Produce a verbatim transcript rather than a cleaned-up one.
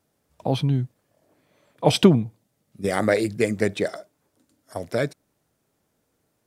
als nu? Als toen? Ja, maar ik denk dat je altijd